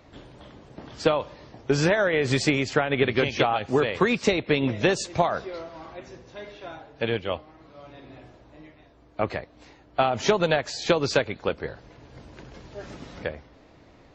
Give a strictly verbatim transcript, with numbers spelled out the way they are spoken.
So this is Harry. As you see, he's trying to get a good shot. We're pre-taping this part. It's a tight shot. I do, Joel. Okay. Uh, show the next. Show the second clip here. Okay.